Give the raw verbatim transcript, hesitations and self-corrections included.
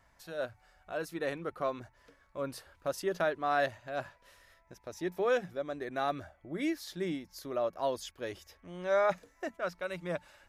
äh, alles wieder hinbekommen. Und passiert halt mal, ja, das passiert wohl, wenn man den Namen Weasley zu laut ausspricht. Ja, das kann ich mir